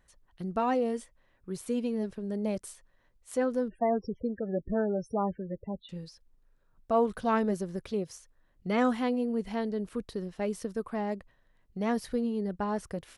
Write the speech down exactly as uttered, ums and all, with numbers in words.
and buyers, receiving them from the nets, seldom fail to think of the perilous life of the catchers. Bold climbers of the cliffs, now hanging with hand and foot to the face of the crag, now swinging in a basket